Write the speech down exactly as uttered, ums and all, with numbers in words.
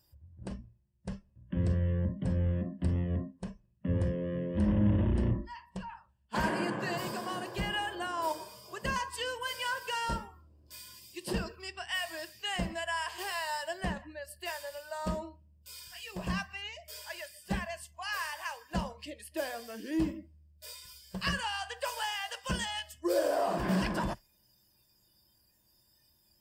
Can you stand the heat? Out of the door where the bullets rip!